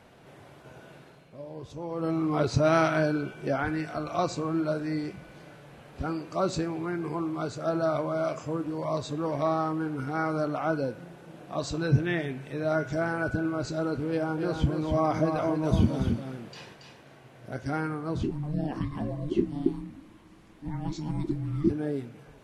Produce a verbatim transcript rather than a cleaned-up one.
أصول المسائل يعني الأصل الذي تنقسم منه المسألة ويخرج أصلها من هذا العدد. أصل اثنين إذا كانت المسألة فيها نصف واحد أو نصفان، فكان نصف اثنين